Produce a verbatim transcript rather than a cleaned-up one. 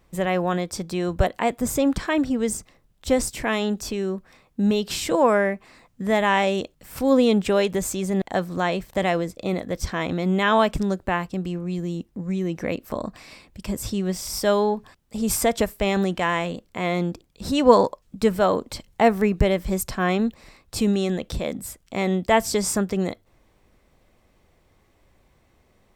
that I wanted to do. But at the same time, he was just trying to make sure that I fully enjoyed the season of life that I was in at the time. And now I can look back and be really, really grateful, because he was so, he's such a family guy, and he will devote every bit of his time to me and the kids. And that's just something that